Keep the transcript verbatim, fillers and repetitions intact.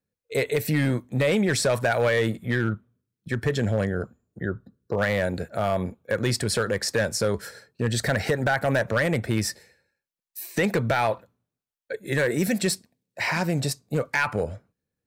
if you name yourself that way, you're you're pigeonholing your your brand, um, at least to a certain extent. So, you know, just kind of hitting back on that branding piece. Think about, you know, even just having just, you know, Apple.